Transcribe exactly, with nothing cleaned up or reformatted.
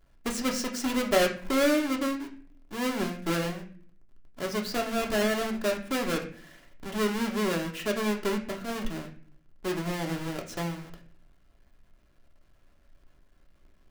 This was succeeded by a pale little woman boy, as if somehow Diana had gone forward into a new world, shutting a gate behind her, where the wall went without sound.